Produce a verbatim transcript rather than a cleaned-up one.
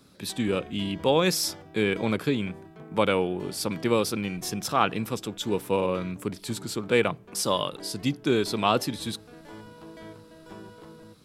bestyrer i Boris øh, under krigen, hvor der jo, som, det var jo sådan en central infrastruktur for, øh, for de tyske soldater. Så, så de øh, så meget til de tyske